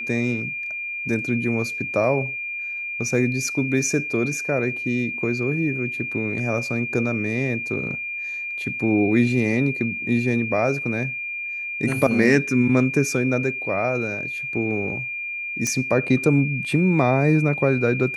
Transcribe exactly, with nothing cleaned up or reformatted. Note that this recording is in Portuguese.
tem dentro de um hospital, consegue descobrir setores, cara, que coisa horrível, tipo, em relação ao encanamento, tipo, higiene, que- higiene básico, né? Uhum. Equipamento, manutenção inadequada, tipo, isso impacta demais na qualidade do